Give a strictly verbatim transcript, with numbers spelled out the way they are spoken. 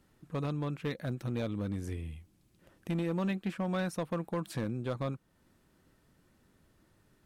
প্রধানমন্ত্রী Anthony Albanese. তিনি এমন একটি সময়ে সফর করছেন যখন